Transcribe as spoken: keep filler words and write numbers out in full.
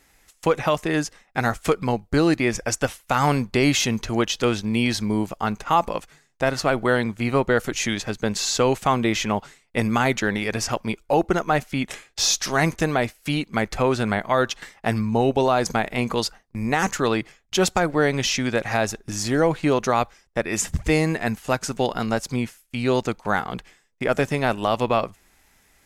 foot health is and our foot mobility is as the foundation to which those knees move on top of. That is why wearing Vivo barefoot shoes has been so foundational in my journey. It has helped me open up my feet, strengthen my feet, my toes, and my arch, and mobilize my ankles naturally just by wearing a shoe that has zero heel drop, that is thin and flexible, and lets me feel the ground. The other thing I love about